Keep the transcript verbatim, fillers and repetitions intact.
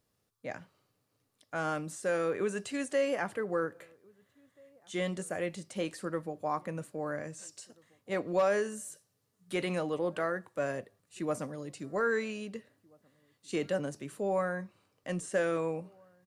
Yeah. Um, so it was a Tuesday after work. Jin decided to take sort of a walk in the forest. It was getting a little dark, but she wasn't really too worried. She had done this before. And so